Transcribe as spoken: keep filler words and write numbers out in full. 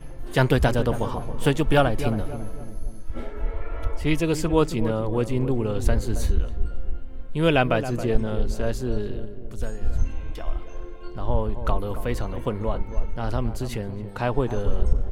这样对大家都不好，所以就不要来听了。其实这个试播集呢，我已经录了三四次了，因为蓝白之间呢实在是不在角了，然后搞得非常的混乱。那他们之前开会的